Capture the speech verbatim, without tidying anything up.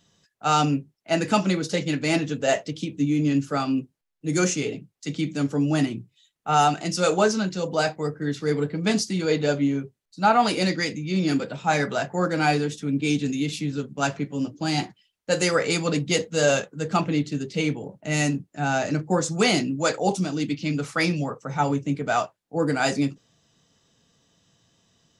Um, and the company was taking advantage of that to keep the union from negotiating, to keep them from winning. Um, and so it wasn't until Black workers were able to convince the U A W to not only integrate the union, but to hire Black organizers to engage in the issues of Black people in the plant, that they were able to get the, the company to the table and, uh, and of course, win what ultimately became the framework for how we think about organizing.